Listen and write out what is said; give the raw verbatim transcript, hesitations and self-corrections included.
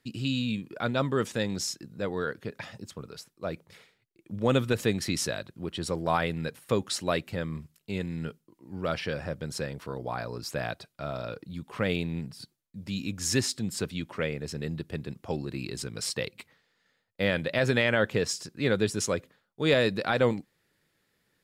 he a number of things that were. It's one of those like one of the things he said, which is a line that folks like him in Russia have been saying for a while, is that uh, Ukraine's the existence of Ukraine as an independent polity is a mistake. And as an anarchist, you know, there's this like, well, yeah, I don't.